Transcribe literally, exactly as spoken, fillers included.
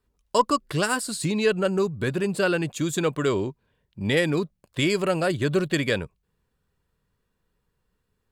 ఒక class senior నన్ను బెదిరించాలని చూసినప్పుడు నేను తీవ్రంగా ఎదురుతిరిగాను.